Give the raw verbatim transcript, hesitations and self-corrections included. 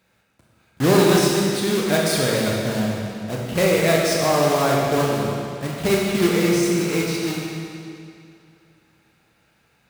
You're listening to X-Ray F M at K X R Y Portland and K Q A C H D